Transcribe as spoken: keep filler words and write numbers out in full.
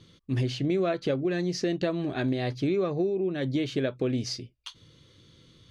Mheshimiwa Kyagulanyi Ssentamu ameachiliwa huru na jeshi la polisi.